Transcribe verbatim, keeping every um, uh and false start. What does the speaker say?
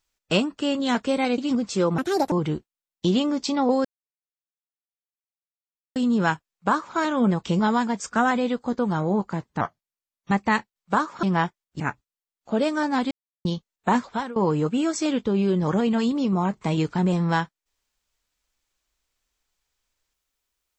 円形に開けられ入り口をまたいで通る。入り口の覆いには、バッファローの毛皮が使われることが多かった。また、バッファが、や、これが鳴るに、バッファローを呼び寄せるという呪いの意味もあった床面は、